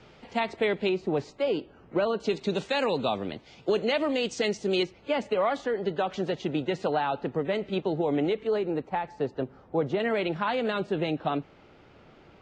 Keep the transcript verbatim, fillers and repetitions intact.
taxpayer pays to a state relative to the federal government. What never made sense to me is, yes, there are certain deductions that should be disallowed to prevent people who are manipulating the tax system, who are generating high amounts of income,